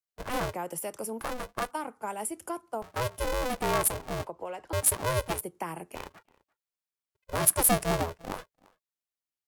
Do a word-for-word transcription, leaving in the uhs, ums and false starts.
ajankäytöstä, jotka sun kannattaa tarkkailla ja sit katsoa kaikki muu, mitä jää sen ulkopuolelle, että onko se oikeasti tärkeää. Koska sä oot odottaa.